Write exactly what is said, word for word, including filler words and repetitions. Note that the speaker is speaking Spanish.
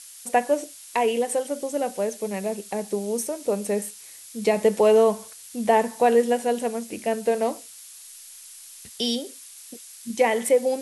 Los tacos, ahí la salsa tú se la puedes poner a, a tu gusto, entonces ya te puedo dar cuál es la salsa más picante o no. Y ya el segundo